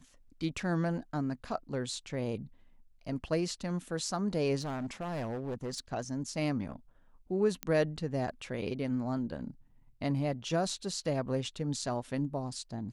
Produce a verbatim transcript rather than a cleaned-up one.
determined on the cutler's trade and placed him for some days on trial with his cousin Samuel, who was bred to that trade in London and had just established himself in Boston.